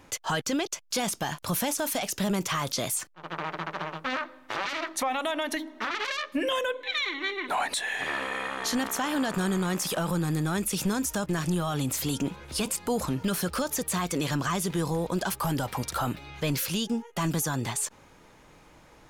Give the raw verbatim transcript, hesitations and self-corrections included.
Heute mit Jasper, Professor für Experimental-Jazz. zweihundertneunundneunzig. neunundneunzig. Schon ab zweihundertneunundneunzig Euro neunundneunzig nonstop nach New Orleans fliegen. Jetzt buchen, nur für kurze Zeit in Ihrem Reisebüro und auf condor punkt com. Wenn fliegen, dann besonders.